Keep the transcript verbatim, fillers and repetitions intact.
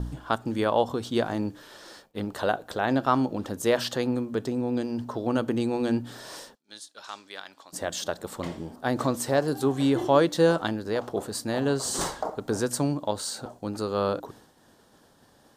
hatten wir auch hier einen im kleinen Rahmen unter sehr strengen Bedingungen, Corona-Bedingungen, haben wir ein Konzert stattgefunden. Ein Konzert, so wie heute, eine sehr professionelle Besetzung aus unserer